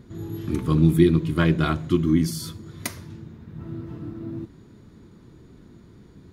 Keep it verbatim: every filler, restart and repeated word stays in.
E vamos ver no que vai dar tudo isso.